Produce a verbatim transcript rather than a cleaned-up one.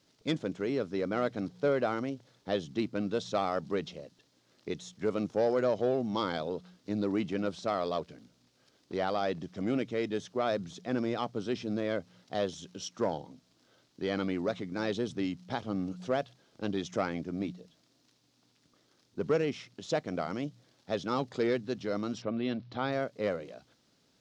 Infantry of the American Third Army has deepened the Saar bridgehead. It's driven forward a whole mile in the region of Saarlautern. The Allied communique describes enemy opposition there as strong. The enemy recognizes the Patton threat and is trying to meet it. The British Second Army has now cleared the Germans from the entire area.